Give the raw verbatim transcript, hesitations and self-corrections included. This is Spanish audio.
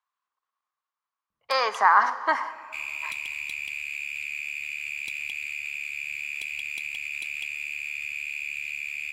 Esa.